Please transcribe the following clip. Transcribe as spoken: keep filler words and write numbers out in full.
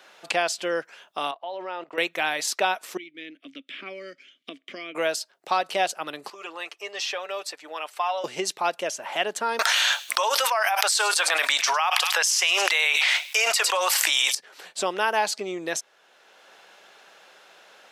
podcaster, uh, all-around great guy, Scott Friedman of the Power of Progress podcast. I'm going to include a link in the show notes if you want to follow his podcast ahead of time. Both of our episodes are going to be dropped the same day into both feeds, so I'm not asking you necessarily